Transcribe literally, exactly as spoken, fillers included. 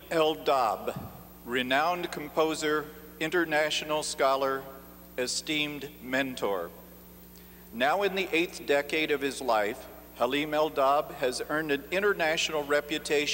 El-Dabh, renowned composer, international scholar, esteemed mentor. Now in the eighth decade of his life, Halim El-Dabh has earned an international reputation